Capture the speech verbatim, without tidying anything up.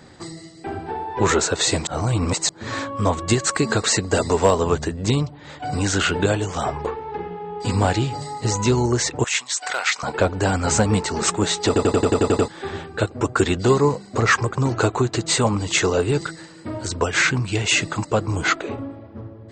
Уже совсем месяц, но в детской, как всегда бывало в этот день, не зажигали ламп. И Мари сделалось очень страшно, когда она заметила сквозь тём, как по коридору прошмыгнул какой-то темный человек с большим ящиком под мышкой.